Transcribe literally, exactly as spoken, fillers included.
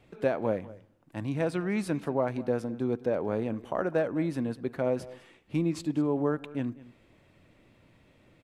that way. And he has a reason for why he doesn't do it that way. And part of that reason is because he needs to do a work in